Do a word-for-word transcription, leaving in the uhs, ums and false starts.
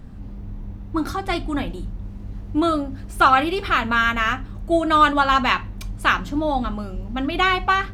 มึงเข้าใจกูหน่อยดิมึงสองอาทิตย์ที่ผ่านมานะกูนอนวันละแบบสามชั่วโมงอะมึงมันไม่ได้ปะ